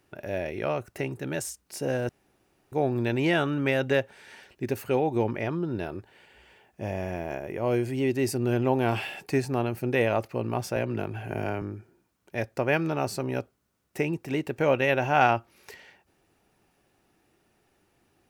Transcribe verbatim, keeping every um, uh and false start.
Jag tänkte mest igång den igen med lite frågor om ämnen. Jag har ju givetvis under den långa tystnaden funderat på en massa ämnen. Ett av ämnena som jag tänkte lite på, det är det här